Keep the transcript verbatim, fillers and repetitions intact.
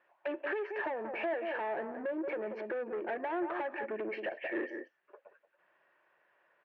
A priest hall and parish hall and the maintenance building are non-contributing structures.